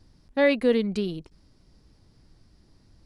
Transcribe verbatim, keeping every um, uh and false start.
Very good indeed.